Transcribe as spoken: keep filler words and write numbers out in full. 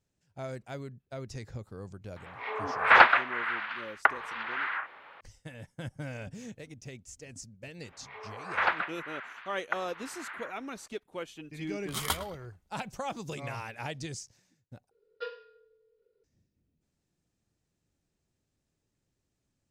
I would, I would, I would take Hooker over Duggan for sure. Him over uh, Stetson Bennett. They could take Stetson Bennett to jail. All right, uh, this is. Qu- I'm going to skip question Did two. Did he go to jail or? I probably oh. not. I just.